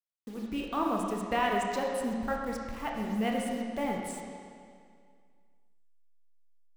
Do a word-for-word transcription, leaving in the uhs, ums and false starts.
It would be almost as bad as Judson Parker's patent medicine fence.